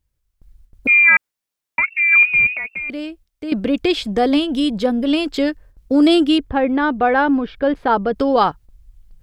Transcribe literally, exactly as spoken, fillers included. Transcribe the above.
ते ब्रिटिश दलें गी जंगलें च उ'नें गी फड़ना बड़ा मुश्कल साबत होआ।